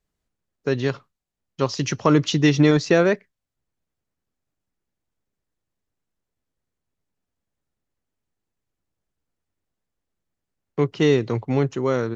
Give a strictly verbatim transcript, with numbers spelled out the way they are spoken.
C'est-à-dire, genre si tu prends le petit déjeuner aussi avec? Ok, donc moins tu ouais.